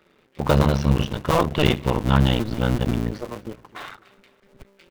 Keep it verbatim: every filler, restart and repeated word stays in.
Pokazane są różne kąty i porównania ich względem innych zawodników.